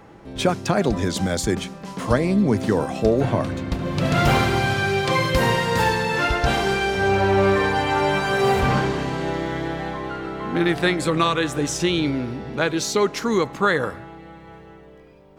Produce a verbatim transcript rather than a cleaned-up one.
Chuck titled his message, Praying with Your Whole Heart. Many things are not as they seem. That is so true of prayer.